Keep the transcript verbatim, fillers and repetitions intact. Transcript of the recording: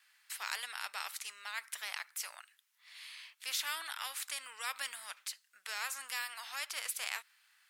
vor allem aber auf die Marktreaktion. Wir schauen auf den Robinhood Börsengang. Heute ist der